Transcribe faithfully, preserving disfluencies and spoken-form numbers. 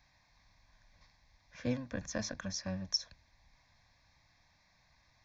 фильм принцесса красавица